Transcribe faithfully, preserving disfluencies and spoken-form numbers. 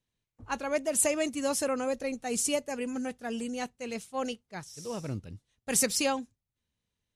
a través del seis dos dos, cero nueve tres siete. Abrimos nuestras líneas telefónicas. ¿Qué tú vas a preguntar? Percepción.